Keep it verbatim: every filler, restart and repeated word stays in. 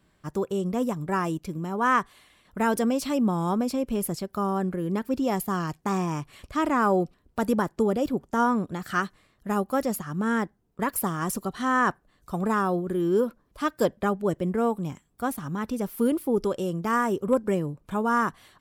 ตัวเองได้อย่างไรถึงแม้ว่าเราจะไม่ใช่หมอไม่ใช่เภสัชกรหรือนักวิทยาศาสตร์แต่ถ้าเราปฏิบัติตัวได้ถูกต้องนะคะเราก็จะสามารถรักษาสุขภาพของเราหรือถ้าเกิดเราป่วยเป็นโรคเนี่ยก็สามารถที่จะฟื้นฟูตัวเองได้รวดเร็วเพราะว่า